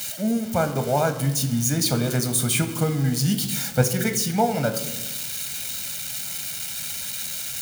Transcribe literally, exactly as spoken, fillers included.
n'ont pas le droit d'utiliser sur les réseaux sociaux comme musique, parce qu'effectivement, on a...